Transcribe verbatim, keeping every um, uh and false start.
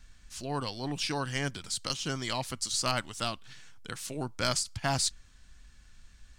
Florida a little short-handed, especially on the offensive side, without their four best pass